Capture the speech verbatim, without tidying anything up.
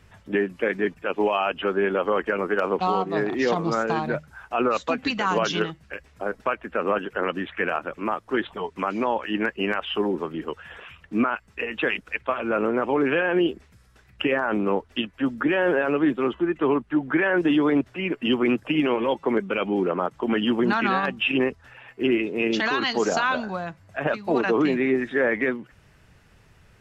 del, del tatuaggio della, che hanno tirato oh, fuori. Vabbè, Io, una, allora, a parte, il tatuaggio, eh, a parte il tatuaggio è una bischerata, ma questo, ma no in, in assoluto dico, ma eh, cioè, parlano i napoletani che hanno il più grande, hanno vinto lo scudetto col più grande Juventino, Juventino non come bravura, ma come juventinaggine. No, no. E, e ce l'ha nel sangue, eh, appunto, quindi cioè, che